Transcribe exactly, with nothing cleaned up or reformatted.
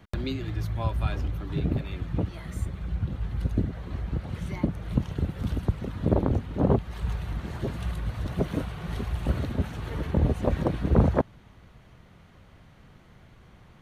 Immediately disqualifies him from being Canadian. Yes. Exactly.